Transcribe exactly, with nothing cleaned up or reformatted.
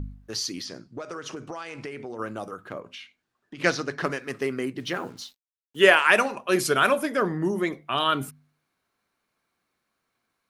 this season, whether it's with Brian Daboll or another coach, because of the commitment they made to Jones. Yeah, I don't listen. I don't think they're moving on